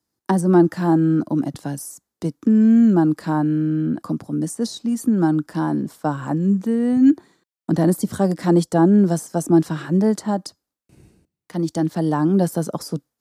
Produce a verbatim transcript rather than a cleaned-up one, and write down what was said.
Also man kann um etwas bitten, man kann Kompromisse schließen, man kann verhandeln. Und dann ist die Frage, kann ich dann, was, was man verhandelt hat, kann ich dann verlangen, dass das auch so